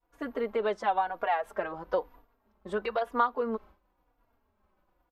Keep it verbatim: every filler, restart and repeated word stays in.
રીતે બચાવવાનો પ્રયાસ કર્યો હતો. જો કે બસમાં કોઈ